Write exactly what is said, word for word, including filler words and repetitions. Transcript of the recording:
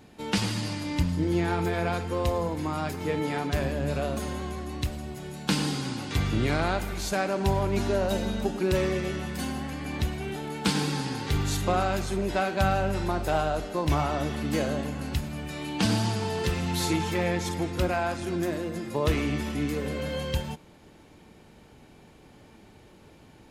Μια μέρα ακόμα και μια μέρα, μια φυσαρμόνικα που κλαίει, σπάζουν τα γάλματα κομμάτια, ψυχές που κράζουνε βοήθεια.